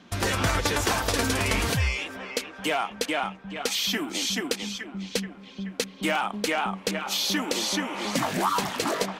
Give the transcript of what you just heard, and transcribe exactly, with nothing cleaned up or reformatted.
Yeah, yeah, yeah, shooting, shooting, shooting, yeah, yeah, yeah, shooting, shooting.